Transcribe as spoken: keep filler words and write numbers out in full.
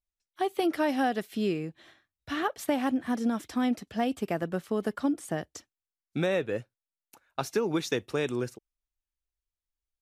I think I heard a few. Perhaps they hadn't had enough time to play together before the concert. Maybe. I still wish they'd played a little.